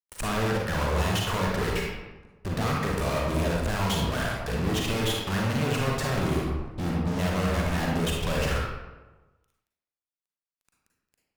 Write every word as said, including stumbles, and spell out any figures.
Fire at our last cartridge. The doctor thought we had a thousand left, in which case I may as well tell you, you'd never have had this pleasure.